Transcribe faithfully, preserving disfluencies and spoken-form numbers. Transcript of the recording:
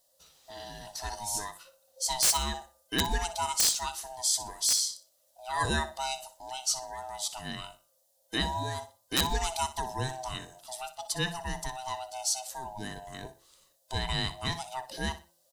Teddy's so, so, I'm gonna get it straight from the source. You're your big leaks and rumors guy. I want, I wanna get the rundown, cause we've been talking about W W D C for a while now. But, uh, now that you're put,